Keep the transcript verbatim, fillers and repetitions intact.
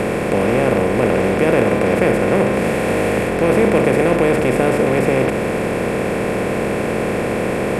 podía, bueno, limpiar el autodefensa, ¿no? Pues sí, porque si no, pues quizás hubiese